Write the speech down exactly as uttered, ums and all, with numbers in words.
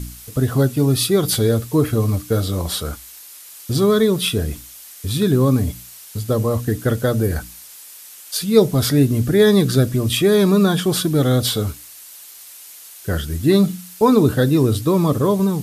Прихватило сердце, и от кофе он отказался. Заварил чай. Зеленый, с добавкой каркаде. Съел последний пряник, запил чаем и начал собираться. Каждый день он выходил из дома ровно в